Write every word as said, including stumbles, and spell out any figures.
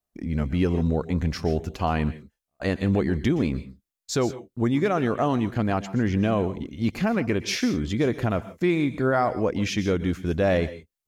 you know, be a little more in control to time and, and what you're doing. So when you get on your own, you become the entrepreneurs, you know, you, you kind of get to choose. You got to kind of figure out what you should go do for the day.